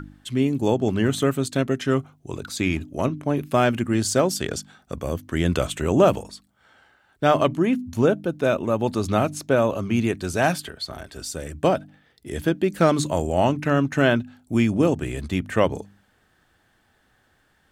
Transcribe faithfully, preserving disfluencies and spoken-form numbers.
which means global near-surface temperature will exceed one point five degrees Celsius above pre-industrial levels. Now, a brief blip at that level does not spell immediate disaster, scientists say, but if it becomes a long-term trend, we will be in deep trouble.